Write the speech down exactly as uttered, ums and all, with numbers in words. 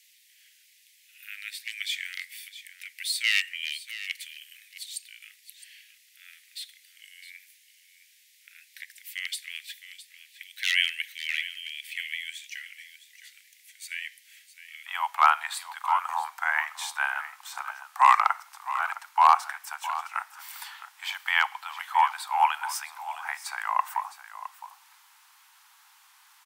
And as long as you have the preserve log button on, let's just do that. Uh, let's go home and click the first article. It will carry on recording of your user journey. If you save, save. Your plan is to go on the home page, then select the product, add it to basket, et cetera, et cetera. You should be able to record this all in a single H A R file.